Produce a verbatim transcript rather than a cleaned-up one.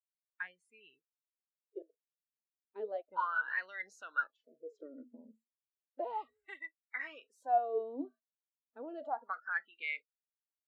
I see. Yep. I like it. Um, I learned so much from historical. Alright, so I want to talk about Kakigate.